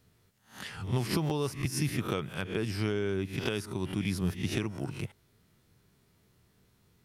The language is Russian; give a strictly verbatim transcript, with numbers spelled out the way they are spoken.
Но в чем была специфика, опять же, китайского туризма в Петербурге?